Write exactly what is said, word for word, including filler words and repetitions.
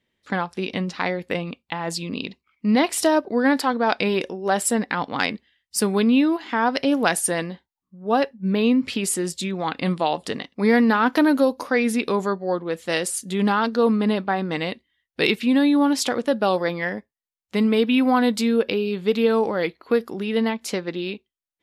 print off the entire thing as you need. Next up, we're going to talk about a lesson outline. So when you have a lesson, what main pieces do you want involved in it? We are not going to go crazy overboard with this. Do not go minute by minute. But if you know you want to start with a bell ringer, then maybe you want to do a video or a quick lead-in activity